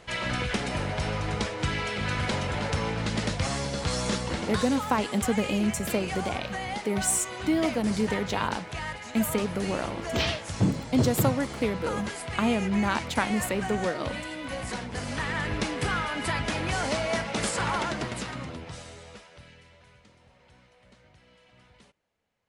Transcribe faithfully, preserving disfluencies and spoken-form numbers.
They're going to fight until the end to save the day. They're still going to do their job and save the world. And just so we're clear, boo, I am not trying to save the world.